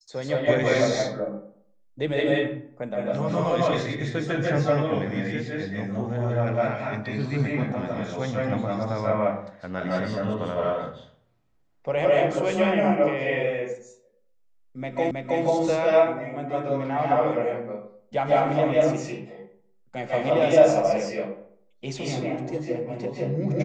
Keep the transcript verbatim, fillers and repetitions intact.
Sueño, pues, Pues, dime, dime, dime. cuéntame. no, no, no, es, es, es que estoy pensando en lo que me dices, el no poder hablar. Entonces dime, cuéntame tus sueños. Nada más estaba analizando tus palabras. Por ejemplo, un sueño en lo que me, con- me consta en un momento determinado que, por ejemplo, ya mi familia no existe, que mi familia desapareció. Eso me angustia, me angustia mucho,